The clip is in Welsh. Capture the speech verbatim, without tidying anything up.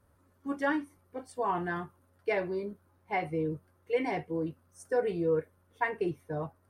Bwdhaeth Botswana, gewyn, heddiw, glyn ebwy, storïwr, llangeitho.